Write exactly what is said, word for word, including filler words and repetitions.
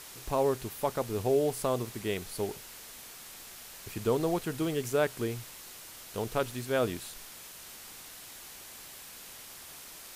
power to fuck up the whole sound of the game. So if you don't know what you're doing exactly, don't touch these values.